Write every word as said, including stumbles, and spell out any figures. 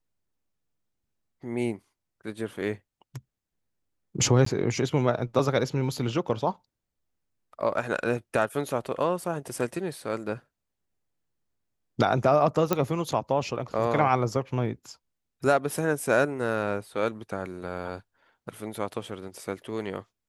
مين ليدجر في ايه؟ مش هو مش اسمه ما... انت قصدك على اسم الممثل الجوكر صح؟ اه احنا بتاع ألفين وتسعتاشر. اه صح، انت سألتني السؤال ده. لا انت انت قصدك ألفين وتسعتاشر، انا كنت بتكلم اه على دارك نايت. لا، بس احنا سألنا السؤال بتاع ال ألفين وتسعتاشر ده، انت سألتوني اه.